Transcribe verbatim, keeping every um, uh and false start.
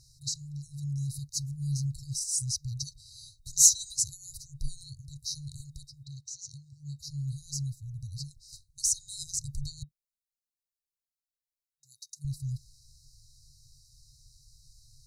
was only given the effects of rising costs this winter, consumers are often paying reduction in petrol taxes and reduction in housing affordability. S M Es are prepared to twenty-five